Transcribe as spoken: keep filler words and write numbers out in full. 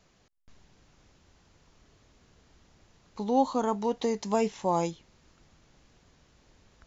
плохо работает wi fi